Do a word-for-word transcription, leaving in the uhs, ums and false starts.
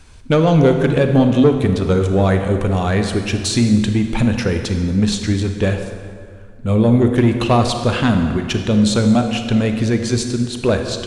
No longer could Edmond look into those wide-open eyes which had seemed to be penetrating the mysteries of death. No longer could he clasp the hand which had done so much to make his existence blessed.